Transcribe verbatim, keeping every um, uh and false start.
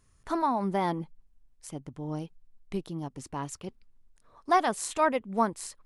"Come on, then," said the boy, picking up his basket. "Let us start at once.